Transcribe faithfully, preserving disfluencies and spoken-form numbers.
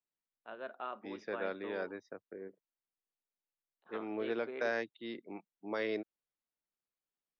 अगर आप बोल बीस से पाएँ तो डालिए आधे सफ़ेद। ये हाँ, मुझे एक पेड़ लगता है कि म महीने